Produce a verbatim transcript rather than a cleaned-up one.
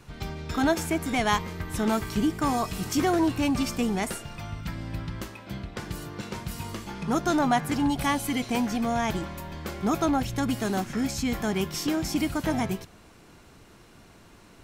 この施設ではそのキリコを一堂に展示しています。能登の祭りに関する展示もあり、能登の人々の風習と歴史を知ることができ